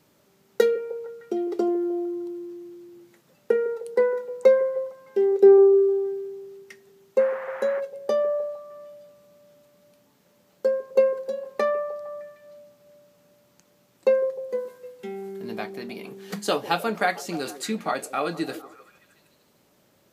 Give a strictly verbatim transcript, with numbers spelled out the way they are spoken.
And then back to the beginning. So have fun practicing those two parts. I would do the